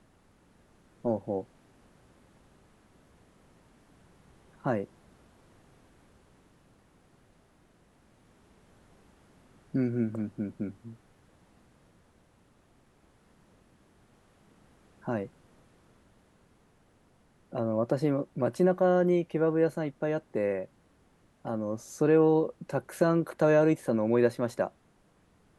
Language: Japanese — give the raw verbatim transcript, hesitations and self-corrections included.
ほうほう。はい。うん、うん、うん、うん、うん。うん。はい。あの、私、街中にケバブ屋さんいっぱいあって、あの、それをたくさん食べ歩いてたのを思い出しました。